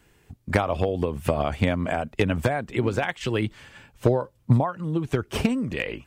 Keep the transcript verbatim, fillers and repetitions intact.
got a hold of uh, him at an event. It was actually for Martin Luther King Day.